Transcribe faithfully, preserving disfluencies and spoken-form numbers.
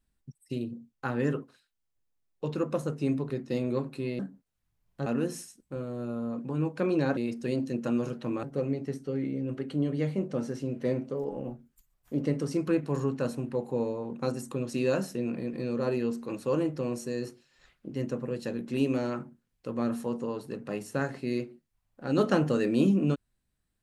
Sí, a ver, otro pasatiempo que tengo que tal vez, ah, bueno, caminar, eh, estoy intentando retomar. Actualmente estoy en un pequeño viaje, entonces intento, intento siempre ir por rutas un poco más desconocidas en, en, en horarios con sol, entonces intento aprovechar el clima, tomar fotos del paisaje, ah, no tanto de mí, no